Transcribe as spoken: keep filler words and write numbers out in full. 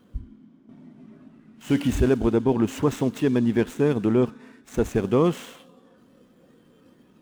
Ceux qui célèbrent d'abord le soixantième anniversaire de leur sacerdoce,